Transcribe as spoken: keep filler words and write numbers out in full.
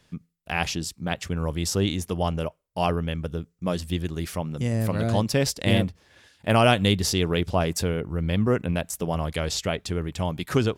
Ashes match winner, obviously, is the one that I remember the most vividly from the yeah, from right. the contest. And yep. and I don't need to see a replay to remember it, and that's the one I go straight to every time because it